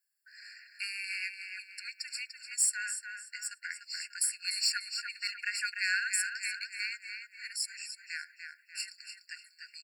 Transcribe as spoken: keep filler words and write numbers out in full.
Chamou o amigo dele pra jogar, só que ele era só jogar.